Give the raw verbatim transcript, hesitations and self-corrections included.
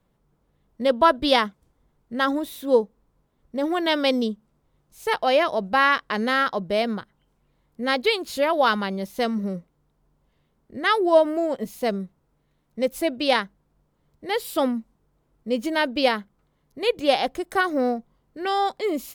ne bɔbea, n'ahosuo, ne honamani, sɛ ɔyɛ ɔbaa anaa ɔbarima, n'adwenkyerɛ wɔ amanyɔsɛm ho, n'awoɔ mu nsɛm, ne tebea, ne som, ne gyinabea, ne deɛ ɛkeka ho no nsi